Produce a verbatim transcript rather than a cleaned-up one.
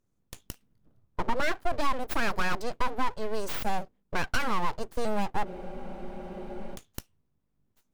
Agbamakwụkwọ dị elu taa ga-adị ọgọ iri ise ma a ghara ike inwe ọbụ